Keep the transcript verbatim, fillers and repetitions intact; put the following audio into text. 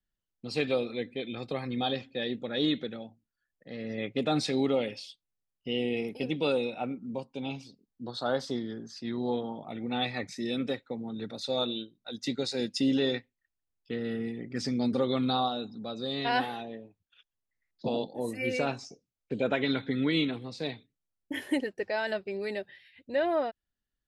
No sé lo- lo que- los otros animales que hay por ahí, pero eh, ¿qué tan seguro es? ¿Qué, qué tipo de... a- vos tenés, vos sabés si, si hubo alguna vez accidentes como le pasó al, al chico ese de Chile que, que se encontró con una Ah, ballena, eh, o, o sí, quizás que te ataquen los pingüinos, no sé. le tocaban los pingüinos. No.